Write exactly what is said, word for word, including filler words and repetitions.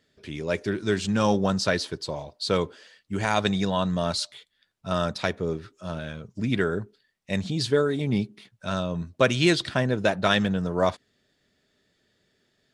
Like there, there's no one size fits all. So you have an Elon Musk uh, type of uh, leader, and he's very unique, um, but he is kind of that diamond in the rough